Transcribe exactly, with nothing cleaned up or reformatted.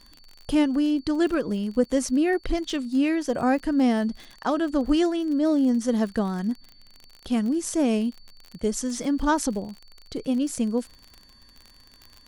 Can we deliberately, with this mere pinch of years at our command, out of the wheeling millions that have gone, can we say, this is impossible to any single